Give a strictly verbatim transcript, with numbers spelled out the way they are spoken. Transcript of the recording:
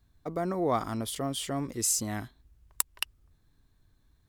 Aba no wɔ anosorɔmsorɔm esia.